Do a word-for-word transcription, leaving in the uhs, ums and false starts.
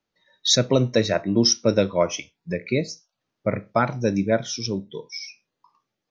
S'ha plantejat l'ús pedagògic d'aquest per part de diversos autors.